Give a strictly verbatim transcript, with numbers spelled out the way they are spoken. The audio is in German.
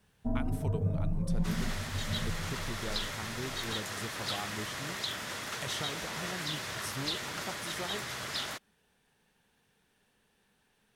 Anforderungen an Unternehmen, die mit Kryptowährung handeln oder diese verwahren möchten, erscheint daher nicht so einfach zu sein.